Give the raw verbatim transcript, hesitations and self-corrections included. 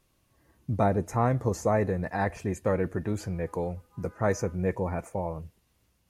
By the time Poseidon actually started producing nickel, the price of nickel had fallen.